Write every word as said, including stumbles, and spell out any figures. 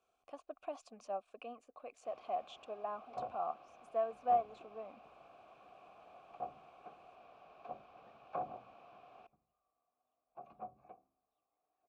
Cuthbert pressed himself against the quickset hedge to allow her to pass, as there was very little room.